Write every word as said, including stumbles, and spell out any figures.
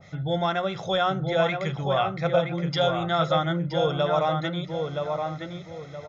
بۆمانەوەی خۆیان دیاری کردووە کە بە گونجاوی نازانن بۆ لەوەڕاندنی